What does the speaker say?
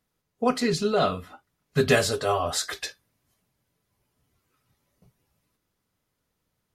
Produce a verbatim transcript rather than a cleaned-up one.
"What is love?" the desert asked.